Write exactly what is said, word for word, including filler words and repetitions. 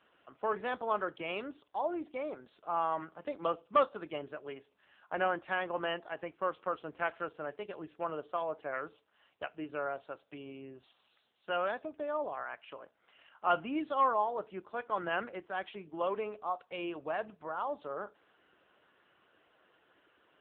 For example, under games, all these games, um, I think most most of the games at least. I know Entanglement, I think first-person Tetris, and I think at least one of the solitaires. Yep, these are S S Bs. So I think they all are, actually. Uh, these are all, if you click on them, it's actually loading up a web browser.